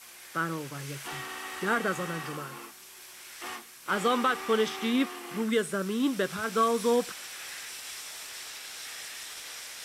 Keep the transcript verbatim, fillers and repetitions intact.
برآور یکی گرد از آن انجمن. از آن بعد کنشگیر روی زمین بپرداز و